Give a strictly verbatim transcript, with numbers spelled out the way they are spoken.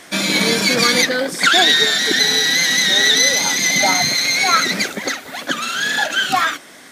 If you want to go straight, you have to go